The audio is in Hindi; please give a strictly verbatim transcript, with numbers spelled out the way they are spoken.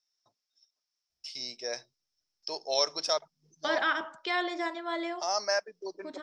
ठीक है, तो और कुछ आप और आप क्या ले जाने वाले हो? हाँ मैं भी दो तीन कुछ